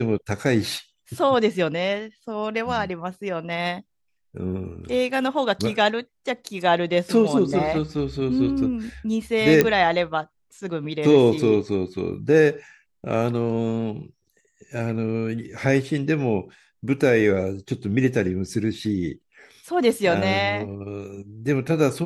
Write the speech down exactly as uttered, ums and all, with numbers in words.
でも高いし。そうですよね。それはありうん。ますよね。うん。映画の方が気ま、軽っちゃ気軽ですそうそうそうそもんね。うそうそううそうそう。ん、にせんえんぐらいで、あればすぐ見れるそうそうし。そうそう。で、あのーあのー配信でも舞台はちょっと見れたりもするし、そうですよあね。のーでもただそ